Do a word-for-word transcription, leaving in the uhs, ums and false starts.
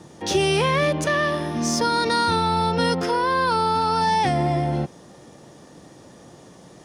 消えたその